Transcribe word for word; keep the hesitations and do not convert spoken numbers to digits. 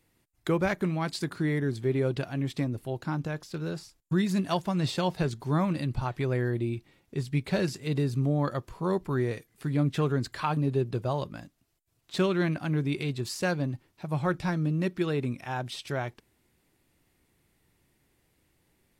Go back and watch the creator's video to understand the full context of this. The reason Elf on the Shelf has grown in popularity is because it is more appropriate for young children's cognitive development. Children under the age of seven have a hard time manipulating abstract